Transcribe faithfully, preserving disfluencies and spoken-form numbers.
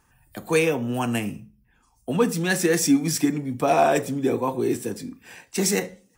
Equire one nine. Omo timi ase ase whiskey ni bi pa timi de akwa ko estatua. Che se